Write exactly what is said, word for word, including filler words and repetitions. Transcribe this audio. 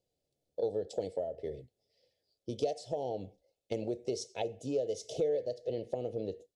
over a twenty-four hour period. He gets home, and with this idea, this carrot that's been in front of him the